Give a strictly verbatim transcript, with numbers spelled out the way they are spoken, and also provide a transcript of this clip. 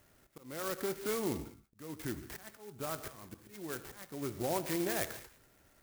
America soon. Go to tackle dot com to see where Tackle is launching next.